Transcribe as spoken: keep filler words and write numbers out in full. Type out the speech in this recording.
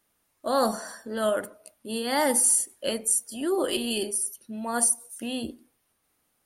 Oh, Lord, yes, it's you, it must be.